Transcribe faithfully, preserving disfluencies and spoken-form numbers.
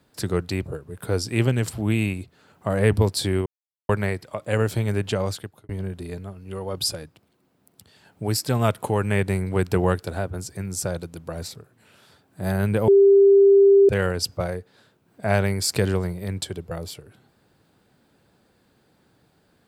to go deeper, because even if we are able to coordinate everything in the JavaScript community and on your website, we're still not coordinating with the work that happens inside of the browser. And the there is by adding scheduling into the browser.